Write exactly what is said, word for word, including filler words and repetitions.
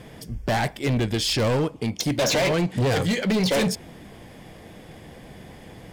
back into the show and keep That's it going. Right. Yeah. If you, I mean, That's since right.